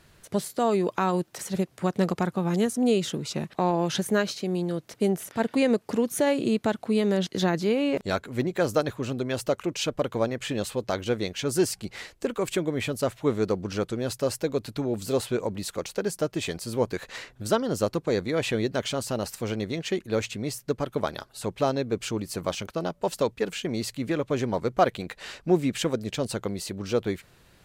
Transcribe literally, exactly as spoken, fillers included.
postoju aut w strefie płatnego parkowania zmniejszył się o szesnaście minut, więc parkujemy krócej i parkujemy rzadziej. Jak wynika z danych Urzędu Miasta, krótsze parkowanie przyniosło także większe zyski. Tylko w ciągu miesiąca wpływy do budżetu miasta z tego tytułu wzrosły o blisko czterysta tysięcy złotych. W zamian za to pojawiła się jednak szansa na stworzenie większej ilości miejsc do parkowania. Są plany, by przy ulicy Waszyngtona powstał pierwszy miejski wielopoziomowy parking, mówi przewodnicząca Komisji Budżetu i